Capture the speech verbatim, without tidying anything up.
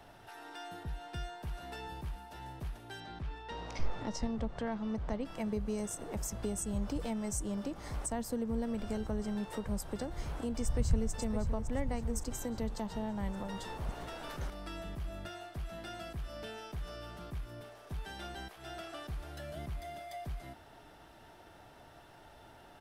আছেন doctor Ahmed Tariq, MBBS, FCPS ENT, MS ENT, sir Salimullah medical college and মিডফুড hospital, ENT specialist chamber, popular diagnostic centre, Chashara, Narayanganj.